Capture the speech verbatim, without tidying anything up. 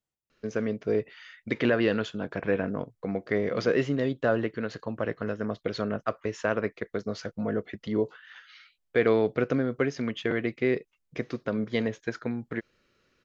pensamiento de, de que la vida no es una carrera, ¿no? Como que, o sea, es inevitable que uno se compare con las demás personas a pesar de que pues no sea como el objetivo, pero, pero también me parece muy chévere que, que tú también estés como